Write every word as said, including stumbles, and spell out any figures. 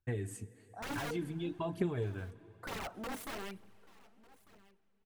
Esse. Adivinha qual que eu era? Qual? Não sei.